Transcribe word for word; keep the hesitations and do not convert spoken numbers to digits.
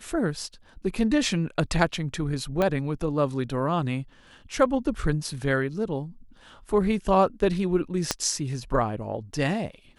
First, the condition attaching to his wedding with the lovely Dorani troubled the prince very little, for he thought that he would at least see his bride all day,